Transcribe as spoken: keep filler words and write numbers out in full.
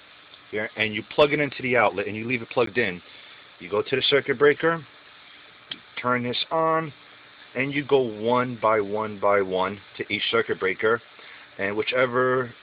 here, and you plug it into the outlet, and you leave it plugged in. You go to the circuit breaker, turn this on, and you go one by one by one to each circuit breaker, and whichever